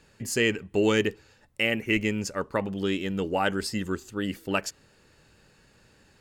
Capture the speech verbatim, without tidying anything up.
I'd say that Boyd and Higgins are probably in the wide receiver three flex.